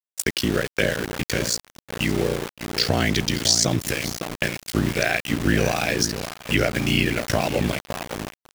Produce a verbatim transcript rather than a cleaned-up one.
the key right there, because you were trying to do something, and through that you realized you have a need and a problem. Like,